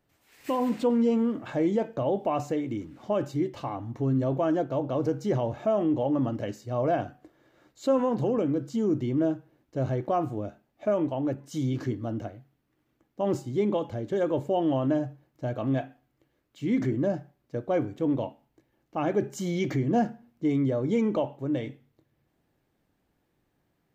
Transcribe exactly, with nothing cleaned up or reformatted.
當中英喺一九八四年開始談判有關一九九七之後香港嘅問題時候咧，雙方討論嘅焦點咧就係關乎啊香港嘅治權問題。當時英國提出一個方案咧就係咁嘅，主權咧就歸回中國，但係個治權咧仍由英國管理。